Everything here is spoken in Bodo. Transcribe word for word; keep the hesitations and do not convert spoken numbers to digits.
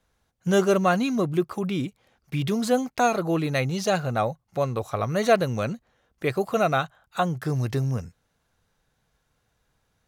नोगोरमानि मोब्लिबखौ दि बिदुंजों तार गलिनायनि जाहोनाव बन्द खालामनाय जादोंमोन, बेखौ खोनाना आं गोमोदोंमोन।